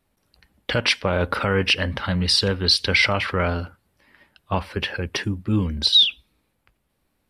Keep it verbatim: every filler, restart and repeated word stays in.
Touched by her courage and timely service, Dasharath offered her two boons.